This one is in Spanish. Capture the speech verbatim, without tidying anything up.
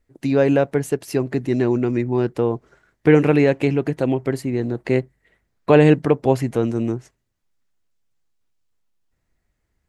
perspectiva y la percepción que tiene uno mismo de todo. Pero en realidad, ¿qué es lo que estamos percibiendo? ¿Qué, cuál es el propósito, entonces?